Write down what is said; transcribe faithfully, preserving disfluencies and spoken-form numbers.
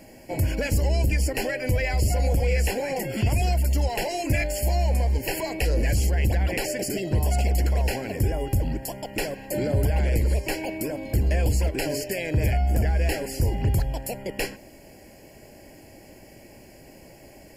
Let's all get some bread and lay out somewhere where it's warm. I'm off into a whole next fall, motherfucker. That's right, down at sixteen bars, keep the car running. Low, low, low life. Low, else up, understand that. Not else.